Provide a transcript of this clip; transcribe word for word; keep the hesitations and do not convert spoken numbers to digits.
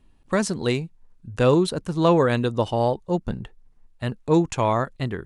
Presently, those at the lower end of the hall opened, and O-Tar entered.